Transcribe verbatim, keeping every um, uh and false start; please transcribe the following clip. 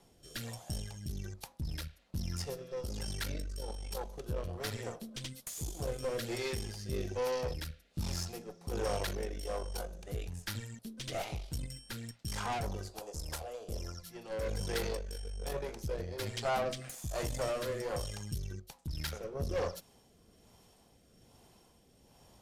ten minutes of hits, or he gonna put it on the radio. Waiting on this and shit, man. This nigga put it on the radio the next day. Call us when it's playing. You know what I'm saying? That nigga say, hey, call us. Hey, turn the radio. Say, what's up?